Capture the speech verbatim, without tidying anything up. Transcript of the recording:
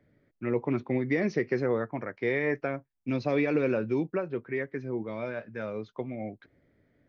No lo conozco muy bien, sé que se juega con raqueta, no sabía lo de las duplas, yo creía que se jugaba de, de a dos como